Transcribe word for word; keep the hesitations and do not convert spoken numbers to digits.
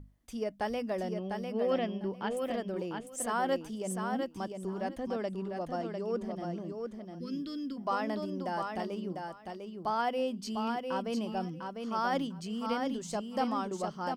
ತಲೆಗಳನ್ನು ಮೂರೊಂದು ಅಸ್ತ್ರದೊಳೆ ಸಾರಥಿಯನ್ನು ಮತ್ತು ರಥದೊಳಗಿರುವ ಯೋಧನನ್ನು ಒಂದೊಂದು ಬಾಣದಿಂದ ತಲೆಯು ತಲೆಯು ಪಾರೆ ಜೀರ್ ಅವೆನೆಗಂ ಹಾರಿ ಜೀರೆಂದು ಶಬ್ದ ಮಾಡುವ ಹಾಗೆ